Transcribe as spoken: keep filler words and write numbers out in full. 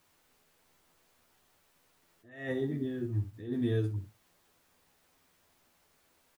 É ele mesmo, ele mesmo.